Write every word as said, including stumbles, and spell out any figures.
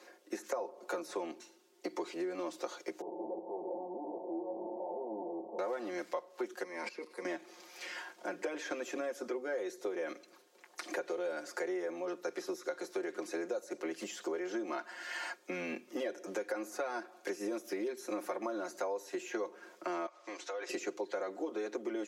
и стал концом эпохи девяностых, эпохи попытками, ошибками. Дальше начинается другая история, которая скорее может описываться как история консолидации политического режима. Нет, до конца президентства Ельцина формально оставалось еще, оставались еще полтора года, и это были